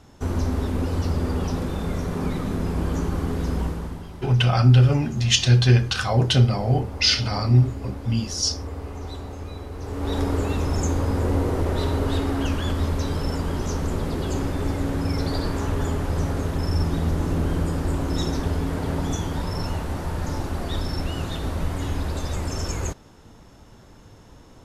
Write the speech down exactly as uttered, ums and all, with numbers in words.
Unter anderem die Städte Trautenau, Schlan und Mies.